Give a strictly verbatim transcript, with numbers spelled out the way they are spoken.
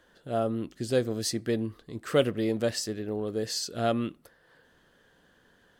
um, because they've obviously been incredibly invested in all of this. Um,